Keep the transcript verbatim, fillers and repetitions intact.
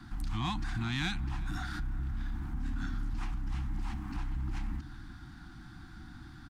Oh, not yet.